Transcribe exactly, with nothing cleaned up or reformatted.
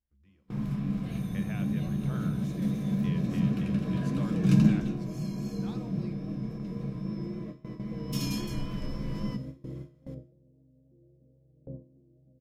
and have him return and, and, and, and start with tackles. Not only